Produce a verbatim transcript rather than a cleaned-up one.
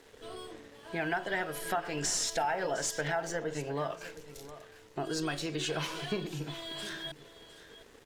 You know, not that I have a fucking stylist, but how does everything look? Well, this is my T V show.